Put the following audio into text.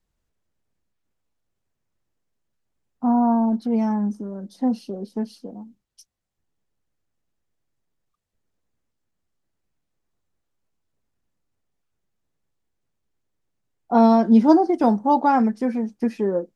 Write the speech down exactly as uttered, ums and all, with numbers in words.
哦，这个样子，确实确实。呃，你说的这种 program 就是就是